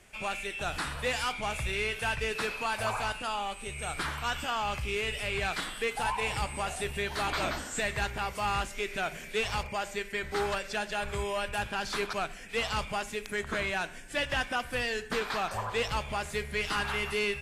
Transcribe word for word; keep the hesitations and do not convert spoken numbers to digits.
Pass it, they are pass it, that is the fathers attack it, attack it, eh, because they are passive back, say that a basket, they are passive boat, judge know that a ship, they are passive crayon, say that a fell tip, they are passive and it